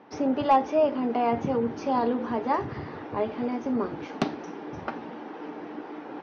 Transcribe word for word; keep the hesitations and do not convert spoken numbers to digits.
Simple আছে। এখানটায় আছে উচ্ছে আলু ভাজা আর এখানে আছে মাংস।